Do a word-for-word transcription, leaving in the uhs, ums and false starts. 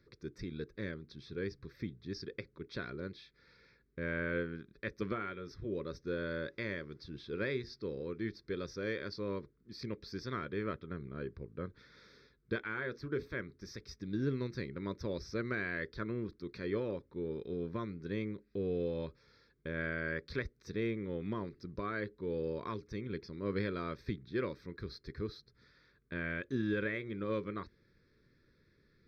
till ett äventyrsrace på Fiji, så det är Echo Challenge. Eh, ett av världens hårdaste äventyrsrace då, och det utspelar sig, alltså synopsisen här, det är värt att nämna i podden. Det är, jag tror det är femtio till sextio mil någonting, där man tar sig med kanot och kajak och, och vandring och eh, klättring och mountainbike och allting liksom över hela Fiji då, från kust till kust. Eh, I regn och över natt.